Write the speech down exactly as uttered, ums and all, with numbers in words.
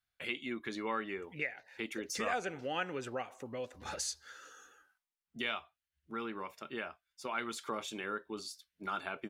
hate you because you are you. Yeah. Patriots two thousand one suck. Was rough for both of us. Yeah. Really rough time. Yeah. So I was crushed and Eric was not happy